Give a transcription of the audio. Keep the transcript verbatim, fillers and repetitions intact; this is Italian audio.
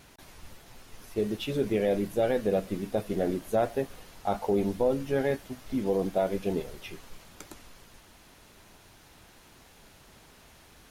Si è deciso di realizzare delle attività finalizzate a coinvolgere tutti i volontari generici.